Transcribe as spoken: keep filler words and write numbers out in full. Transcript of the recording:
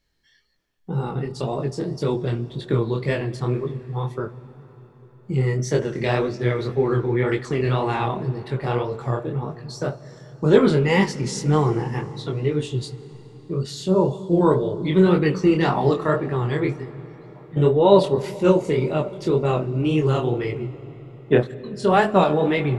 Uh, it's all it's it's open. Just go look at it and tell me what you can offer. And said that the guy was there was a hoarder, but we already cleaned it all out and they took out all the carpet and all that kind of stuff. Well, there was a nasty smell in that house. I mean, it was just it was so horrible. Even though it had been cleaned out, all the carpet gone, everything, and the walls were filthy up to about knee level, maybe. Yeah. So I thought, well, maybe